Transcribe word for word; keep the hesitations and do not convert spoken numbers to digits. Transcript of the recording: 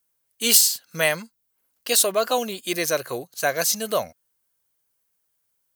इस, मेम, केशवआ गावनि इरेजारखौ जागासिनो दं।